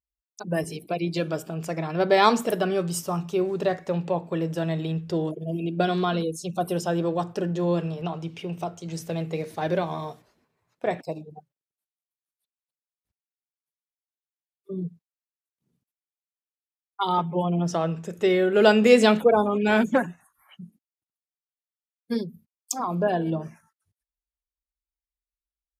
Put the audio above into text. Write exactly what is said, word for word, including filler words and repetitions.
Vabbè sì, Parigi è abbastanza grande. Vabbè, Amsterdam io ho visto anche Utrecht e un po' quelle zone lì intorno, quindi bene o male, sì, infatti lo sa tipo quattro giorni, no, di più infatti giustamente che fai, però, però è carino. Mm. Ah, boh, non lo so, te- l'olandese ancora non... Mm. Ah, bello.